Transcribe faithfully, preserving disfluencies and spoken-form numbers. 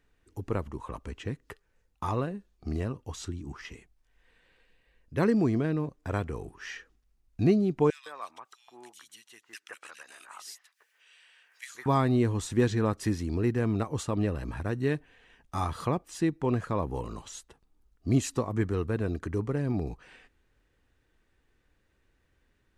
Opravdu chlapeček, ale měl oslí uši. Dali mu jméno Radouš. Nyní pojala matku k dítěti teprve nenávist. Vychování jeho svěřila cizím lidem na osamělém hradě a chlapci ponechala volnost. Místo, aby byl veden k dobrému,